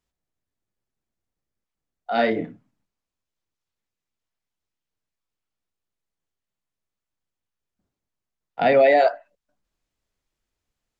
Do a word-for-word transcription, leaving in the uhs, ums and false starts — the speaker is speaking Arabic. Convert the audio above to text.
ايوه. ايوه هي.